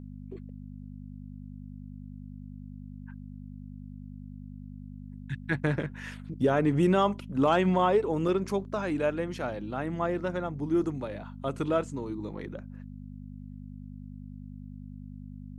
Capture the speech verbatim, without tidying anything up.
Yani Winamp, LimeWire onların çok daha ilerlemiş hali. LimeWire'da falan buluyordum bayağı. Hatırlarsın o uygulamayı da.